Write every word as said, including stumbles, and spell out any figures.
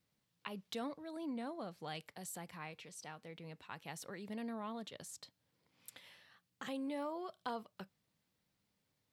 I don't really know of like a psychiatrist out there doing a podcast or even a neurologist. I know of a